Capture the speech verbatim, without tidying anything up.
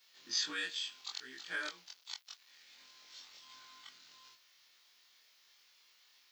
The switch for your toe.